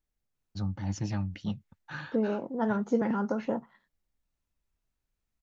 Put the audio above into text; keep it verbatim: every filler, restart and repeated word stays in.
那种白色橡皮。对，那种基本上都是